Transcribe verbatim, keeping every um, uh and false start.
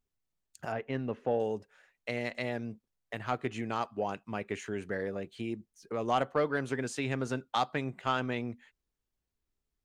uh, in the fold. And, and and how could you not want Micah Shrewsbury? Like he, a lot of programs are going to see him as an up and coming